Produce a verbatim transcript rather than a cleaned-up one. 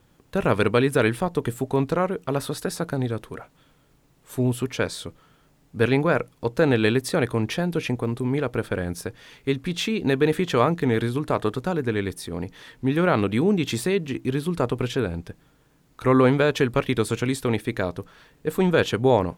terrà a verbalizzare il fatto che fu contrario alla sua stessa candidatura. Fu un successo. Berlinguer ottenne l'elezione con centocinquantunomila preferenze e il P C ne beneficiò anche nel risultato totale delle elezioni, migliorando di undici seggi il risultato precedente. Crollò invece il Partito Socialista Unificato e fu invece buono